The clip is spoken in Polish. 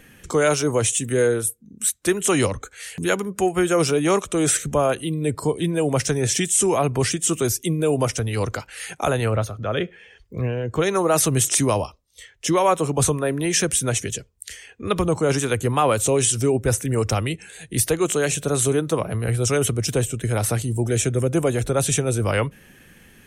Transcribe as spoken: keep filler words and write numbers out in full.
kojarzy właściwie z, z tym, co York. Ja bym powiedział, że York to jest chyba inny, inne umaszczenie Shih Tzu, albo Shih Tzu to jest inne umaszczenie Yorka, ale nie o rasach dalej. Kolejną rasą jest Chihuahua. Chihuahua to chyba są najmniejsze psy na świecie. Na pewno kojarzycie takie małe coś z wyłupiastymi oczami i z tego, co ja się teraz zorientowałem, jak zacząłem sobie czytać tu tych rasach i w ogóle się dowiadywać, jak te rasy się nazywają,